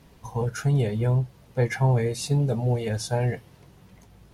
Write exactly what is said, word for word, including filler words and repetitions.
和春野樱被称为新的木叶三忍。